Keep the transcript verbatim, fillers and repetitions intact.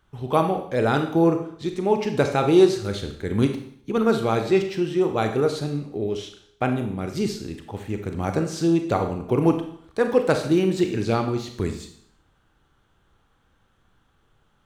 حکامو اعلان کوٚر زِ تِمَو چھِ دستاویز حٲصِل کٔرمٕتۍ یِمن منٛز واضح چھُ زِ وایگلسن اوس پننہِ مرضی سۭتۍ خُفیہ خدماتن سۭتۍ تعاوُن کوٚرمُت۔ تٔمۍ کوٚر تسلیٖم زِ الزام ٲسۍ پٔزۍ۔